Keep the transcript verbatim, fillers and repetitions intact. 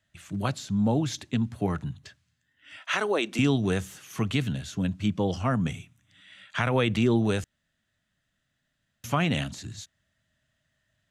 What's most important? How do I deal with forgiveness when people harm me? How do I deal with finances?